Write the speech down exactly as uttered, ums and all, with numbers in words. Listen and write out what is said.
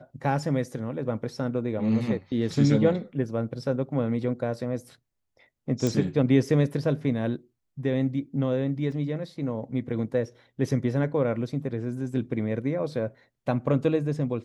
cada semestre, ¿no? Les van prestando, digamos, no sé, y es Sí, un señor. millón, les van prestando como un millón cada semestre. Entonces, Sí. son diez semestres al final, deben, di- no deben diez millones, sino mi pregunta es, ¿les empiezan a cobrar los intereses desde el primer día? O sea, ¿tan pronto les desembolsan